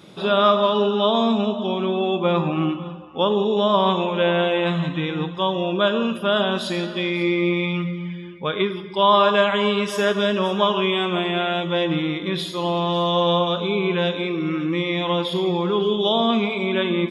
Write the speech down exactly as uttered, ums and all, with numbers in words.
زاغ الله قلوبهم والله لا يهدي القوم الفاسقين. وإذ قال عيسى ابن مريم يا بني إسرائيل إني رسول الله إليكم